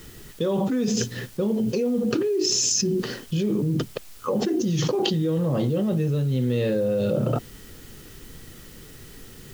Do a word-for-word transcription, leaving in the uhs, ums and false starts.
Et en plus, et en, et en plus, je, en fait, je crois qu'il y en a, il y en a des animés. Euh,